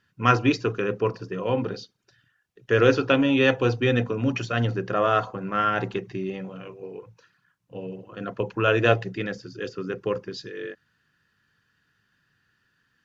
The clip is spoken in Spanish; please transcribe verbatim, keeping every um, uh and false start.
más visto que deportes de hombres. Pero eso también ya pues viene con muchos años de trabajo en marketing o, o en la popularidad que tienen estos, estos deportes. Eh,